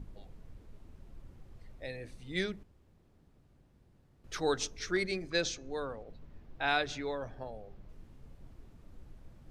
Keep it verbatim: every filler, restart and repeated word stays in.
And if you, towards treating this world as your home,